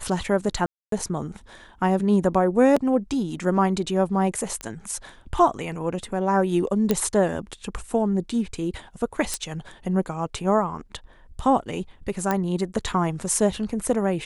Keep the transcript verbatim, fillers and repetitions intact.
letter of the tenth of this month, I have neither by word nor deed reminded you of my existence, partly in order to allow you undisturbed to perform the duty of a Christian in regard to your aunt, partly because I needed the time for certain considerations